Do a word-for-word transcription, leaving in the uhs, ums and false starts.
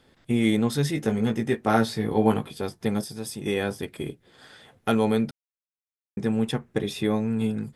Y no sé si también a ti te pase, o bueno, quizás tengas esas ideas de que al momento de mucha presión